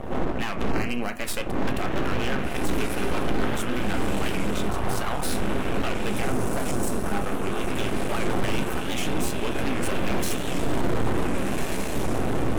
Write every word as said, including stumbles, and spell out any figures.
Now, the mining, like I said, I talked about earlier, is fifty weapons, really not the mining missions themselves. Uh, the government references have a really good wide array of missions, what things that they see.